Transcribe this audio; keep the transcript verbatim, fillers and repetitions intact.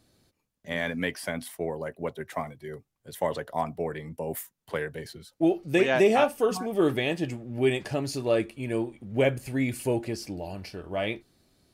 and it makes sense for like what they're trying to do as far as like onboarding both player bases. Well, they, yeah, they have first mover advantage when it comes to like, you know, Web three focused launcher, right?